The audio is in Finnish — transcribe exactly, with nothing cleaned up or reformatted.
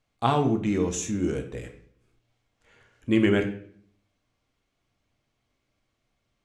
Audiosyöte. Nimimerkki